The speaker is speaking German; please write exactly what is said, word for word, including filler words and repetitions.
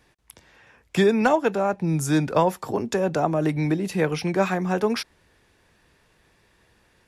Genauere Daten sind aufgrund der damaligen militärischen Geheimhaltung